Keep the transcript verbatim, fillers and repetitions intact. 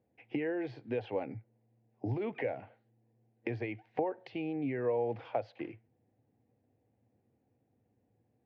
Here's this one. Luca is a fourteen-year-old husky.